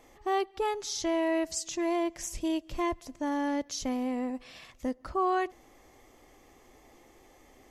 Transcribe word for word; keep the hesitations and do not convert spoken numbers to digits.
Against sheriff's tricks he kept the chair. The court